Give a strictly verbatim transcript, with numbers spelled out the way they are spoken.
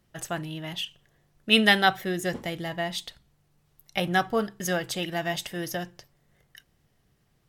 nyolcvan éves. Minden nap főzött egy levest. Egy napon zöldséglevest főzött.